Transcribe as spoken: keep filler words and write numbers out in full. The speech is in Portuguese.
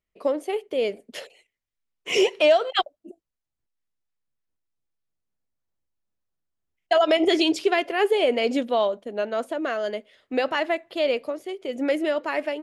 Com certeza. Eu não, pelo menos a gente que vai trazer, né, de volta na nossa mala, né? O meu pai vai querer, com certeza, mas meu pai vai